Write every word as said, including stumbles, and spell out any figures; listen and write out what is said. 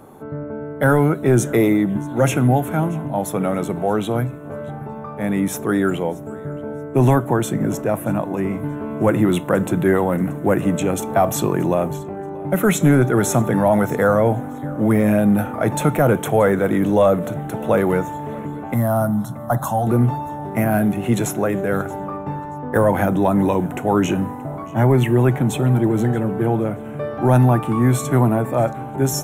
Arrow is a Russian wolfhound, also known as a Borzoi, and he's three years old. The lure coursing is definitely what he was bred to do and what he just absolutely loves. I first knew that there was something wrong with Arrow when I took out a toy that he loved to play with, and I called him, and he just laid there. Arrow had lung lobe torsion. I was really concerned that he wasn't going to be able to run like he used to, and I thought, this